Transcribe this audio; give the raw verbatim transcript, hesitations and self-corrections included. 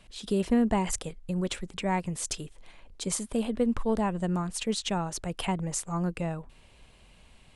She gave him a basket in which were the dragon's teeth, just as they had been pulled out of the monster's jaws by Cadmus long ago.